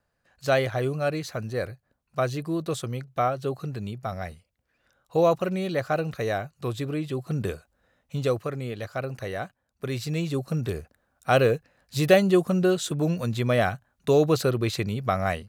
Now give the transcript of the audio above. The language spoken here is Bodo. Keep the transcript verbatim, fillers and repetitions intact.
जाय हायुंयारि सानजेर बाजिगु दशमिक बा जौखोन्दोनि बाङाइ। हौवाफोरनि लेखारोंथाया दजिब्रै जौखोन्दो, हिन्जावफोरनि लेखारोंथाया ब्रैजिनै जौखोन्दो आरो जिदाइन जौखोन्दो सुबुं अनजिमाया द' बोसोर बैसोनि बाङाइ।